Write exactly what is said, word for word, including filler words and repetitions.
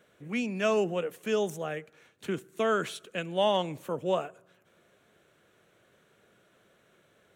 We know what it feels like to thirst and long for what?